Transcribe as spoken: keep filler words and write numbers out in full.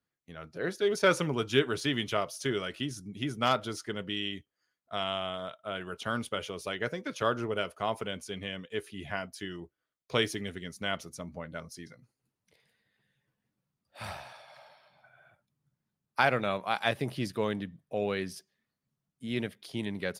you know, Darius Davis has some legit receiving chops too. Like he's he's not just going to be uh, a return specialist. Like I think the Chargers would have confidence in him if he had to play significant snaps at some point down the season. I don't know. I, I think he's going to always, even if Keenan gets